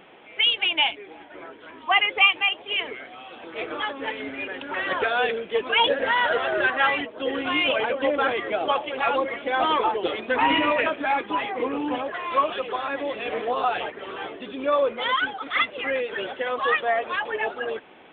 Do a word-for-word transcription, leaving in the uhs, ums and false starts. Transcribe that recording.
Seaminess. What does that make you? The guy who gets wake up. What the hell is doing here? I go back to fucking I want the Catholic. Did you know who wrote the Bible and why? Did you know in nineteen sixty-three the Council of Vatican openly